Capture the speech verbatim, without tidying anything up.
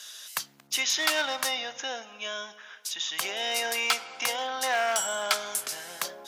其实原来没有怎样，只是夜有一点凉。